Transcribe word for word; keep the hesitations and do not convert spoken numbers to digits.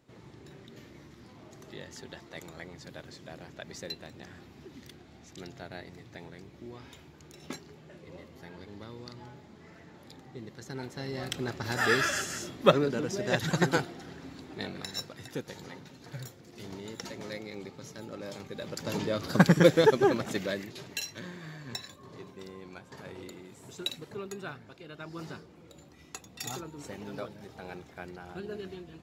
Dia sudah tengleng, saudara-saudara, tak bisa ditanya. Sementara ini tengleng kuah, ini tengleng bawang. Ini pesanan saya, kenapa habis? Bang, saudara-saudara. Memang Bapak itu tengleng. Ini tengleng yang dipesan oleh orang tidak bertanggung jawab. Masih banyak. Ini Mas Ais. Betul antum sah, pakai ada tambuhan sah. Betul antum. Sendok di tangan kanan.